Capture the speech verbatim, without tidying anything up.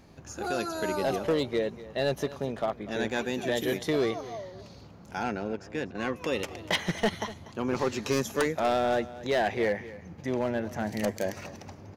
So I feel like it's a pretty good That's deal. pretty good. And it's a clean copy, too. And I got Banjo-Tooie. I don't know, it looks good. I never played it. You want me to hold your games for you? Uh, yeah, here. Do one at a time here. Okay.